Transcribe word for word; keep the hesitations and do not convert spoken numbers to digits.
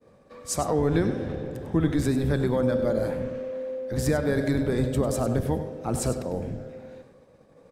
ሳኦልም ሁሉ ጊዜ ይፈልገው ነበር እግዚአብሔር ግን በእጁ አሳልፎ አልሰጠውም